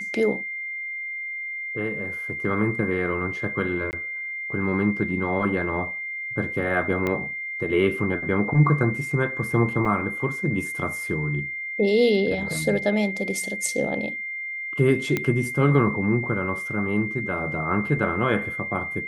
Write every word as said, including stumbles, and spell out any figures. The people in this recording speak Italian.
più. È è effettivamente vero, non c'è quel, quel momento di noia, no? Perché abbiamo telefoni, abbiamo comunque tantissime, possiamo chiamarle forse distrazioni, Sì, eh, assolutamente distrazioni. che, ci- che distolgono comunque la nostra mente da- da- anche dalla noia che fa parte